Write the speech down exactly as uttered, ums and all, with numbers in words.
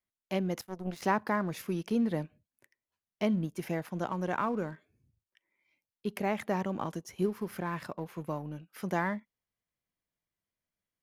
En met voldoende slaapkamers voor je kinderen. En niet te ver van de andere ouder. Ik krijg daarom altijd heel veel vragen over wonen. Vandaar